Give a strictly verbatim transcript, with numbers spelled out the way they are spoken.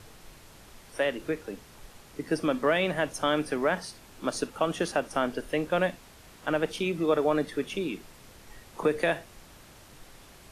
fairly quickly. Because my brain had time to rest, my subconscious had time to think on it, and I've achieved what I wanted to achieve. Quicker,